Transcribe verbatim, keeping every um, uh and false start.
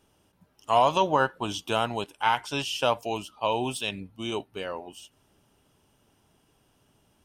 All the work was done with axes, shovels, hoes and wheelbarrows.